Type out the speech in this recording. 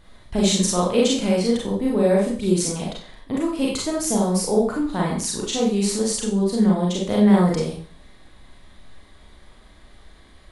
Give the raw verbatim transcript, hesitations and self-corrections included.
Patients well educated will beware of abusing it and will keep to themselves all complaints which are useless towards a knowledge of their malady.